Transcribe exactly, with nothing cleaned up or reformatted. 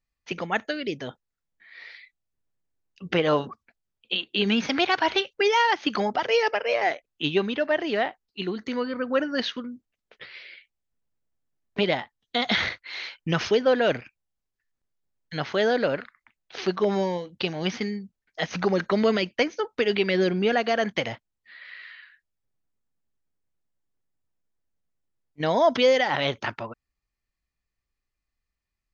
Sí, como harto grito. Pero, y, y me dice, mira para arriba, cuidado, así como para arriba, para arriba. Y yo miro para arriba y lo último que recuerdo es un, mira, no fue dolor, no fue dolor, fue como que me hubiesen, así como el combo de Mike Tyson, pero que me durmió la cara entera. No, piedra, a ver, tampoco.